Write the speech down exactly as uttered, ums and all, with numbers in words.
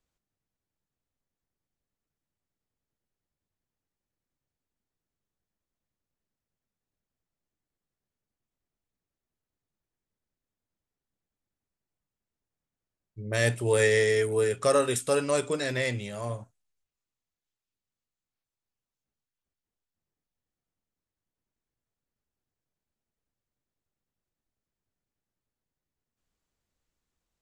مات و... وقرر يختار ان هو يكون اناني. اه.